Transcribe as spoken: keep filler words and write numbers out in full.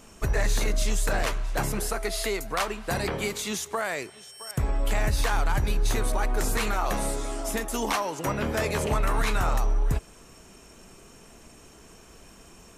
What that shit you say? That's some sucker shit, Brody. That'll get you sprayed. Cash out, I need chips like casinos. Sent two hoes, one to Vegas, one to Reno.